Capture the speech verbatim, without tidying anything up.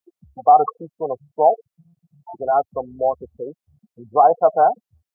about a teaspoon of salt. You can add some more to taste. And dry pepper.